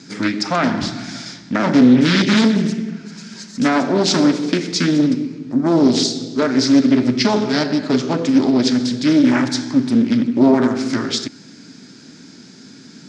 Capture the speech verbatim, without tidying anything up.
three times. Now the median, now also with fifteen rules, that is a little bit of a job there, because what do you always have to do? You have to put them in order first.